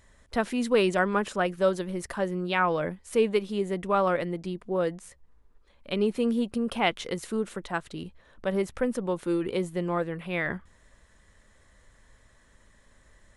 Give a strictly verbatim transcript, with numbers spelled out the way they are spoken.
Tuffy's ways are much like those of his cousin Yowler, save that he is a dweller in the deep woods. Anything he can catch is food for Tufty, but his principal food is the northern hare.